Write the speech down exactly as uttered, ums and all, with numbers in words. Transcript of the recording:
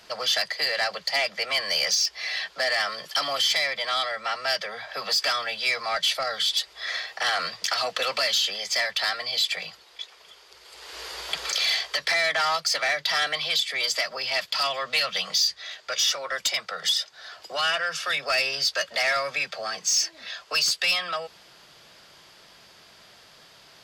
I wish I could. I would tag them in this. But um, I'm going to share it in honor of my mother, who was gone a year March first. Um, I hope it'll bless you. It's our time in history. The paradox of our time in history is that we have taller buildings, but shorter tempers. Wider freeways, but narrow viewpoints. We spend more